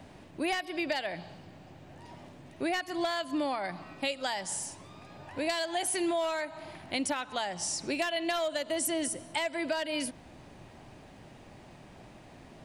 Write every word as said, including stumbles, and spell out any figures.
We have to be better. We have to love more, hate less. We got to listen more and talk less. We got to know that this is everybody's